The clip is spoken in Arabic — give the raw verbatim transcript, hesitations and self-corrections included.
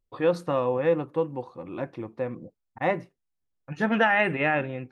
يا اسطى، وهي اللي بتطبخ الاكل وبتعمل عادي. انا شايف ان ده عادي يعني.